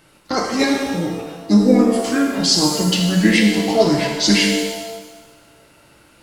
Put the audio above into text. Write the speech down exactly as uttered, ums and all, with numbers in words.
At the airport, the woman threw herself into revision for college, so she